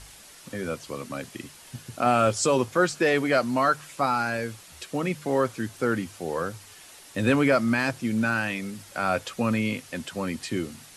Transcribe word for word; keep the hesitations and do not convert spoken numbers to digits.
Maybe that's what it might be. Uh, so the first day we got Mark five, twenty-four through thirty-four. And then we got Matthew nine, uh, twenty and twenty-two.